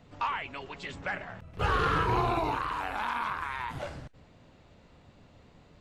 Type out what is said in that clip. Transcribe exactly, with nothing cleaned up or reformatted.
I know which is better.